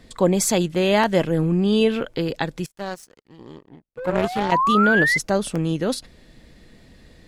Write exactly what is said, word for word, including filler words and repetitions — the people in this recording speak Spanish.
con esa idea de reunir eh, artistas con origen latino en los Estados Unidos.